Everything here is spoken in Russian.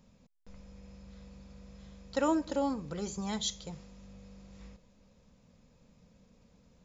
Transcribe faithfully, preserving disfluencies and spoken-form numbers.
трум трум близняшки